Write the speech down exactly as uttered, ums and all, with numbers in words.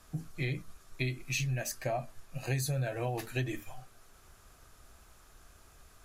Et, et Gymnasqa résonne alors au gré des vents.